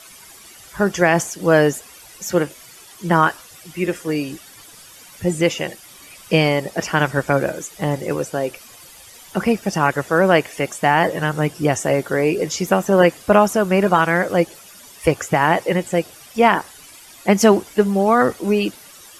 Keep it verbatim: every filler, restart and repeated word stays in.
her dress was sort of not beautifully positioned in a ton of her photos. And it was like, okay, photographer, like fix that. And I'm like, yes, I agree. And she's also like, but also maid of honor, like fix that. And it's like, yeah. And so the more we